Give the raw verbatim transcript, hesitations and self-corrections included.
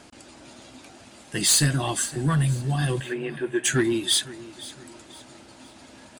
They set off, running wildly into the trees.